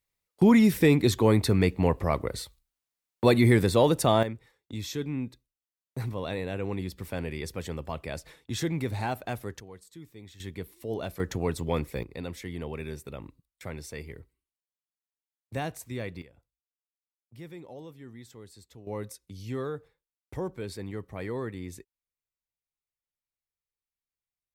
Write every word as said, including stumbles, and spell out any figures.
Who do you think is going to make more progress? Well, you hear this all the time. You shouldn't, well, I, I don't want to use profanity, especially on the podcast. You shouldn't give half effort towards two things. You should give full effort towards one thing. And I'm sure you know what it is that I'm trying to say here. That's the idea. Giving all of your resources towards your purpose and your priorities